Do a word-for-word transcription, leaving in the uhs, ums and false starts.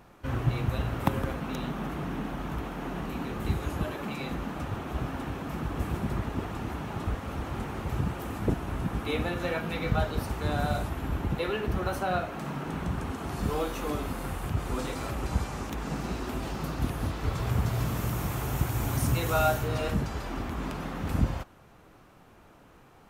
Table पर रख दी, ठीक है, टेबल पर रखेंगे। टेबल पे रखने के बाद उसका टेबल पे थोड़ा सा रोल शोल हो जाएगा। इसके बाद